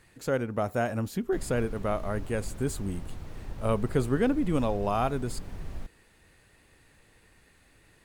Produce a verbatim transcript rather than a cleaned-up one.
Excited about that, and I'm super excited about our guest this week uh, because we're going to be doing a lot of this